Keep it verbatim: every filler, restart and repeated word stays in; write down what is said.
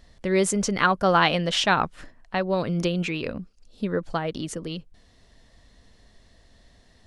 "There isn't an alkali in the shop. I won't endanger you," he replied easily.